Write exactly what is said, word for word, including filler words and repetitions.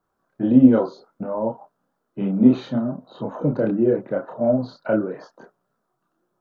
Liers nord et Neschin sont frontaliers avec la France à l'ouest.